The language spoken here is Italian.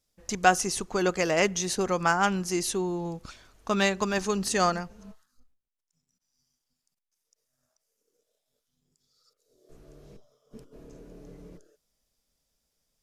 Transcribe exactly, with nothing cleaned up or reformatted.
Ti basi su quello che leggi, su romanzi, su come, come funziona?